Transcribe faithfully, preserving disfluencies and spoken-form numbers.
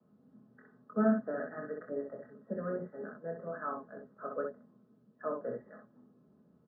Glasser advocated the consideration of mental health as a public health issue.